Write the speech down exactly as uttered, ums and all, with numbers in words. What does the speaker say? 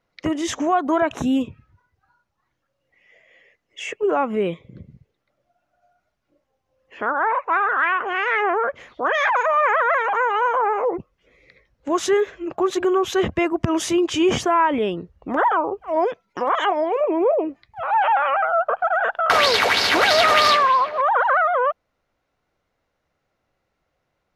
Tem um disco voador aqui. Deixa eu ir lá ver. Você conseguiu não ser pego pelo cientista alien.